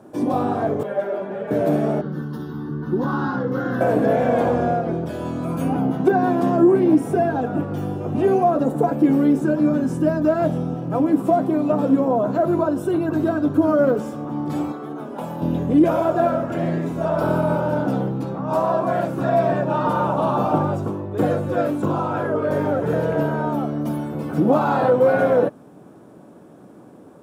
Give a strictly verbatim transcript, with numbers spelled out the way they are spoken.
Why we're here? Why we're here? The reason! You are the fucking reason, you understand that? And we fucking love you all. Everybody sing it again, the chorus. You're the reason, always in our hearts. This is why we're here. Why we're here.